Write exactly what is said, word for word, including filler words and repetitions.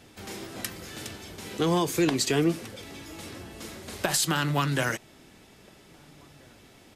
No hard feelings, Jamie. Best man wonder.